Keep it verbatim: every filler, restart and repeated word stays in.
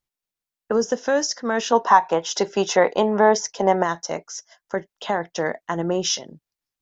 It was the first commercial package to feature inverse kinematics for character animation.